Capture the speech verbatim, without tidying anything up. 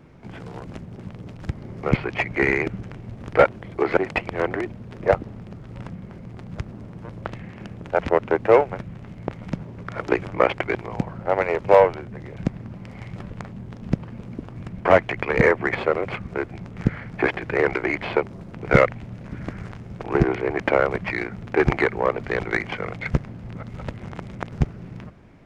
message you gave. That was eighteen hundred? Yeah. That's what they told me. I believe it must have been more. How many applause did they get? Practically every sentence. Just at the end of each sentence, without losing any time that you didn't get one at the end of each sentence.